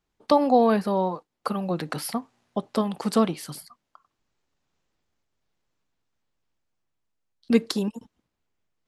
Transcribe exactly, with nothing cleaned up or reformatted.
어떤 거에서 그런 걸 느꼈어? 어떤 구절이 있었어? 느낌이?